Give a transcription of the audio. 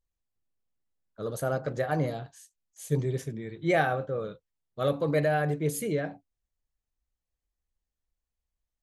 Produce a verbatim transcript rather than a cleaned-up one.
Kalau masalah kerjaan ya sendiri-sendiri. Iya, betul. Walaupun beda divisi ya.